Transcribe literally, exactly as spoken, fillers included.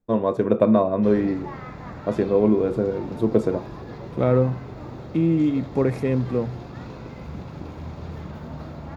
normal, siempre están nadando y haciendo boludeces en su pecera. Claro. Y, por ejemplo,